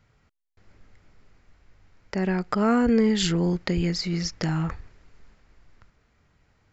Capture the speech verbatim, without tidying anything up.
тараканы желтая звезда